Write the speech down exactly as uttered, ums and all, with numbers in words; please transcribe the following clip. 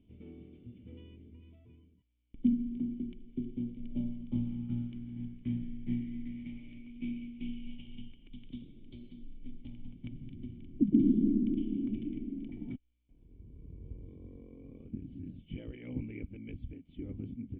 You're listening to